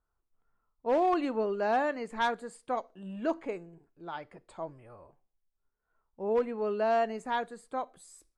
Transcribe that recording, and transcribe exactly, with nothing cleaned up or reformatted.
All you will learn is how to stop looking like a Tomyo. All you will learn is how to stop